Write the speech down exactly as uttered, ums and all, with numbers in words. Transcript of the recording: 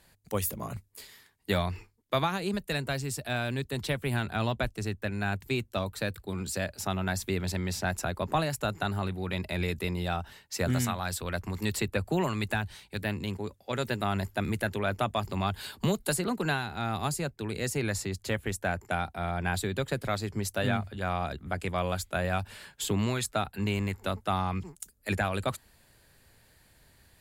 poistamaan. Joo. Mä vähän ihmettelen, tai siis äh, nyt Jeffreyhän äh, lopetti sitten nämä twiittaukset, kun se sanoi näissä viimeisimmissä, että se aikoo paljastaa tämän Hollywoodin eliitin ja sieltä mm. salaisuudet, mutta nyt sitten ei kuulunut mitään, joten niin kuin odotetaan, että mitä tulee tapahtumaan. Mutta silloin, kun nämä äh, asiat tuli esille siis Jeffreystä, että äh, nämä syytökset rasismista ja, mm. ja väkivallasta ja sun muista, niin, niin tota, eli tämä oli kaksi